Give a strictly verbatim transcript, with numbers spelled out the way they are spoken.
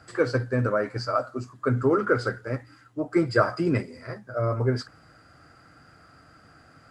कर सकते हैं दवाई के साथ, उसको कंट्रोल कर सकते हैं, वो कहीं जाती नहीं है, मगर